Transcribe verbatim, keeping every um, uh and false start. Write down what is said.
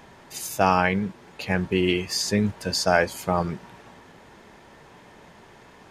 Thine can be synthesized from